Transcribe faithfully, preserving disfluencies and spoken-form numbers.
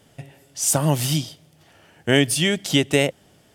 sans vie, un Dieu qui était